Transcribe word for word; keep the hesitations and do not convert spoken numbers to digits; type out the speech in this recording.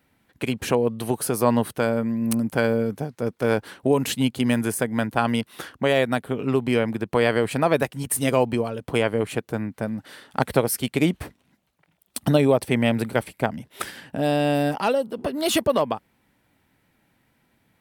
Creepshow od dwóch sezonów, te, te, te, te, te łączniki między segmentami, bo ja jednak lubiłem, gdy pojawiał się, nawet jak nic nie robił, ale pojawiał się ten, ten aktorski Creep. No i łatwiej miałem z grafikami. Eee, ale mnie się podoba.